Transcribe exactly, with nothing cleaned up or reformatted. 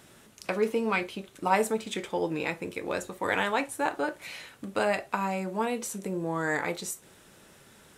Everything my te Lies My Teacher Told Me, I think it was before, and I liked that book, but I wanted something more. I just